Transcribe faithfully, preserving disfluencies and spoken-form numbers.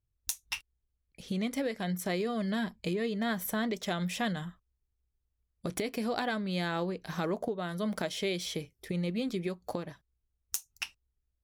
hiine entebeekanisa yoona eyo oyine aha Sande kyamushana oteekeho aramu yawe ahabw'okubanza omu kasheeshe twine bingi by'okukora.